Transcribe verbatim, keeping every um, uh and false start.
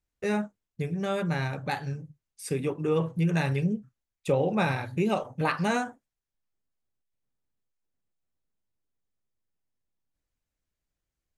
Ờ, những nơi mà bạn sử dụng được như là những chỗ mà khí hậu lạnh á.